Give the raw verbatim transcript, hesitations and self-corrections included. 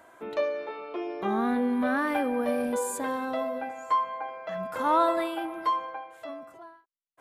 On my way south, I'm calling